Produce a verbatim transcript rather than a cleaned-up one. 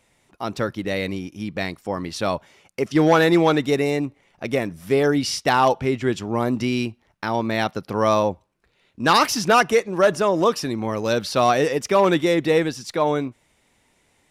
on Turkey Day, and he, he banked for me. So if you want anyone to get in, again, very stout Patriots run D. Allen may have to throw. Knox is not getting red zone looks anymore, Liv. So it's going to Gabe Davis. It's going